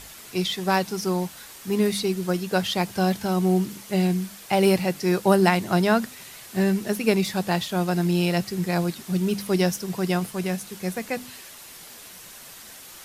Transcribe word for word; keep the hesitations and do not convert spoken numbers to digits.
és változó minőségű vagy igazságtartalmú, elérhető online anyag, az igenis hatással van a mi életünkre, hogy, hogy mit fogyasztunk, hogyan fogyasztjuk ezeket.